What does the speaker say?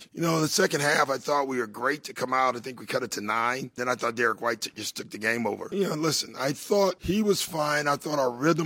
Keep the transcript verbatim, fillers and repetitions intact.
You know, in the second half, I thought we were great to come out. I think we cut it to nine. Then I thought Derek White t- just took the game over. You know, listen, I thought he was fine. I thought our rhythm